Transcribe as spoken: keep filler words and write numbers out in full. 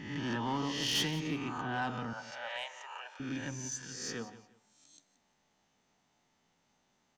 il lavoro e enti che collaborano seriamente con la pubblica amministrazione.